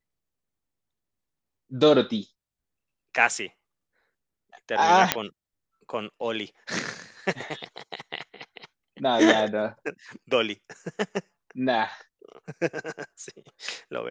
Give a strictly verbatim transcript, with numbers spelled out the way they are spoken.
Dorothy. Casi. Termina ah. con, con Oli. No, ya no. Dolly. Nah. Sí, lo veo.